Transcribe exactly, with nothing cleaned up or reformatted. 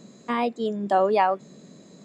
街見到有